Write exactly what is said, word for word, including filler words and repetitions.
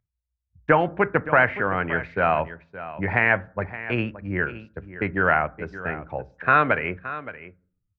Don't put the Don't pressure, put the on, pressure yourself. on yourself. You have like have eight like years eight to years figure out this thing out called this comedy. comedy.